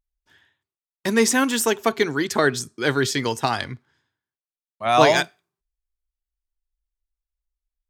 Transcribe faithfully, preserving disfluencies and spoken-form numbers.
And they sound just like fucking retards every single time. Well, like, I,